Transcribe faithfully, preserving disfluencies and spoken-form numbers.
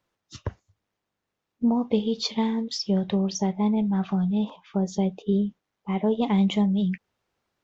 ما به هیچ رمز یا دور زدن موانع حفاظتی برای انجام این